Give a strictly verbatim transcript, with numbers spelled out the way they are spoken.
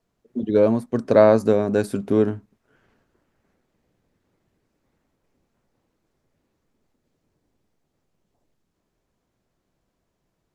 digamos, por trás da, da estrutura.